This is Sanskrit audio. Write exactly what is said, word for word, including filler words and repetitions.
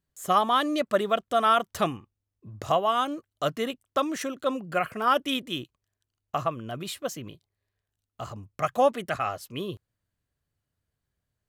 सामान्यपरिवर्तनार्थं भवान् अतिरिक्तं शुल्कं ग्रह्णातीति अहं न विश्वसिमि। अहं प्रकोपितः अस्मि।